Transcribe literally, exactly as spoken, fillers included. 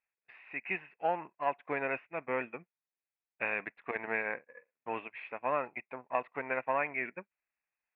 sekiz on altcoin arasında böldüm. Ee, Bitcoin'imi bozup işte falan gittim altcoin'lere falan girdim.